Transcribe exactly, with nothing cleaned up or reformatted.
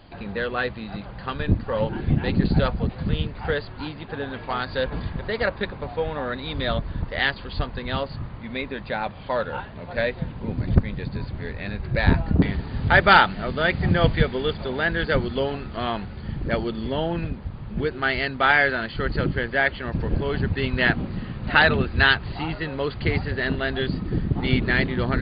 Their life easy. Come in pro, make your stuff look clean, crisp, easy for them to process. If they got to pick up a phone or an email to ask for something else, you made their job harder, okay? Ooh, my screen just disappeared, and it's back. Hi, Bob. I would like to know if you have a list of lenders that would loan um, that would loan with my end buyers on a short sale transaction or foreclosure, being that title is not seasoned. Most cases, end lenders need ninety to one hundred